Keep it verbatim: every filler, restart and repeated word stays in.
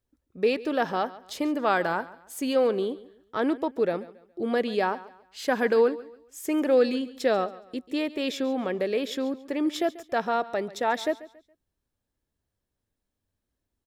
बेतुलः, छिन्दवाडा, सिओनी, अनूपपुरम्, उमरिया, शहडोल्, सिङ्ग्रौली च इत्येतेषु मण्डलेषु त्रिंशत् तः पञ्चाशत्